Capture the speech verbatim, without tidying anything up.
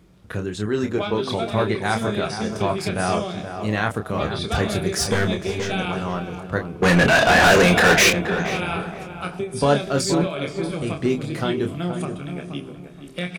Because there's a really good book called Target Africa that talks about, in Africa, the types of experimentation that went on with pregnant women. I, I highly encourage. But assume a big kind of...